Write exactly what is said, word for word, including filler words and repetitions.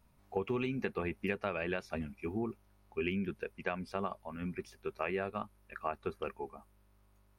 Kodulinde tohib pidada väljas ainult juhul, kui lindude pidamisala on ümbritsetud aiaga ja kaetud võrguga.